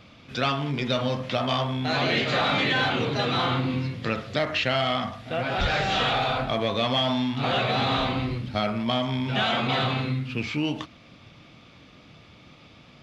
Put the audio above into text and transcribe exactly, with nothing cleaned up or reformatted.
त्रमिदमुत्तमम् प्रत्यक्ष अवगमम् धर्मम् सुसुख